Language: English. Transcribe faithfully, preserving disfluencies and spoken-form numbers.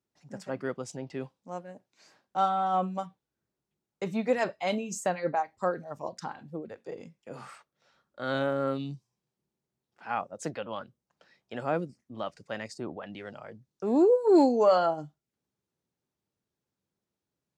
I think that's okay. what I grew up listening to. Love it. Um, if you could have any center back partner of all time, who would it be? Oof. Um, wow, that's a good one. You know who I would love to play next to? Wendy Renard. Ooh.